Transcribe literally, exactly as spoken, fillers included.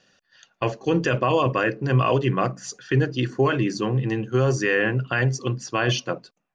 Aufgrund der Bauarbeiten im Audimax findet die Vorlesung in den Hörsälen eins und zwei statt.